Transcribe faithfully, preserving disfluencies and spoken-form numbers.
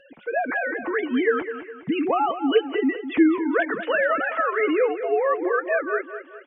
Great year. Be well listening to Record Player on iHeartRadio or wherever